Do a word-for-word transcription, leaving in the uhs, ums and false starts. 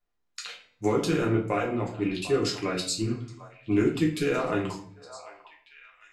Wollte er mit beiden auch militärisch gleichziehen, benötigte er einen Kongress.